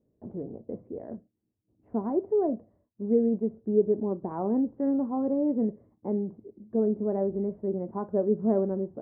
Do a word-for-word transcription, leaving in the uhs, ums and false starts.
doing it this year. Try to like really just be a bit more balanced during the holidays, and, and going to what I was initially going to talk about before I went on this